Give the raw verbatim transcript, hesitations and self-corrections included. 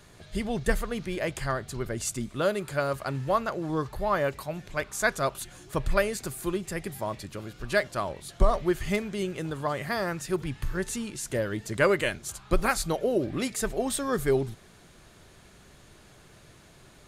He will definitely be a character with a steep learning curve and one that will require complex setups for players to fully take advantage of his projectiles. But with him being in the right hands, he'll be pretty scary to go against. But that's not all. Leaks have also revealed